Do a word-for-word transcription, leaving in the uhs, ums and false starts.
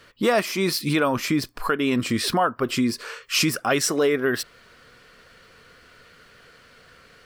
Yeah, she's, you know, she's pretty and she's smart, but she's she's isolated herself.